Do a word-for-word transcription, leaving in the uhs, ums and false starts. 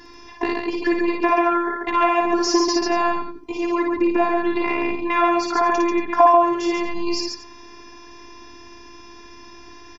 Then he could be better, and I had listened to them. He would be better today. Now he's graduated college, and he's